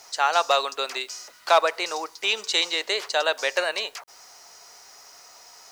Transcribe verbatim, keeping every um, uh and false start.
చాలా బాగుంటుంది. కాబట్టి నువ్వు టీం చేంజ్ అయితే చాలా బెటర్ అని